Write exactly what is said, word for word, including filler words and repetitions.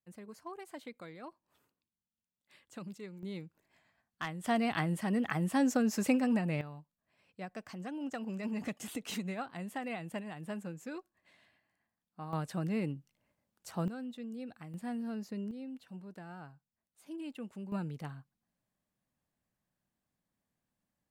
안 살고 서울에 사실걸요? 정재웅님, 안산의 안산은 안산선수 생각나네요. 약간 간장공장 공장장 같은 느낌이네요. 안산의 안산은 안산선수. 어, 저는 전원주님, 안산선수님 전부 다 생일이 좀 궁금합니다.